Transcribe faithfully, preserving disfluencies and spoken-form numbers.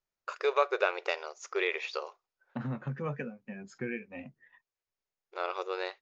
核爆弾みたいなの作れる人。核爆弾みたいなの作れるね。なるほどね。